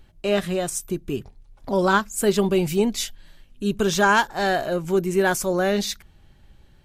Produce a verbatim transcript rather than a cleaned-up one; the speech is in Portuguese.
R S T P. Olá, sejam bem-vindos e para já uh, vou dizer à Solange